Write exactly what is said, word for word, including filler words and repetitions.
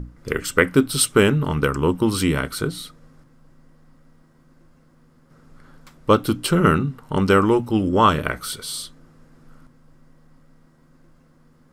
They're expected to spin on their local z-axis, but to turn on their local y-axis.